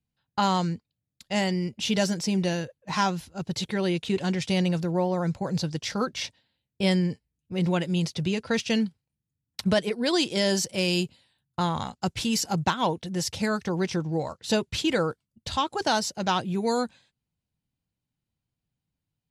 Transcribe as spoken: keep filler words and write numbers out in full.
Um, and she doesn't seem to have a particularly acute understanding of the role or importance of the church in in what it means to be a Christian. But it really is a uh, a piece about this character, Richard Rohr. So, Peter, talk with us about your